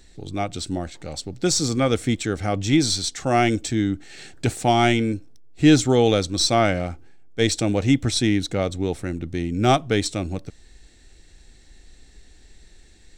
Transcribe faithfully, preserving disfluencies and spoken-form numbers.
Well, it's not just Mark's gospel. But this is another feature of how Jesus is trying to define his role as Messiah based on what he perceives God's will for him to be, not based on what the